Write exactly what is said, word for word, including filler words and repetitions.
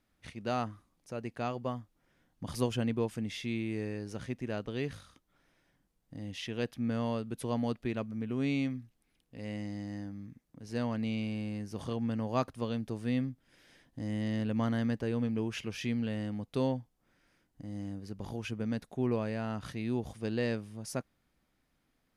יחידה צדיק ארבע, מחזור שאני באופן אישי זכיתי להדריך, שירת מאוד, בצורה מאוד פעילה במילואים, וזהו, אני זוכר ממנו רק דברים טובים, למען האמת היום ימלאו שלושים למותו, וזה בחור שבאמת כולו היה חיוך ולב, עשה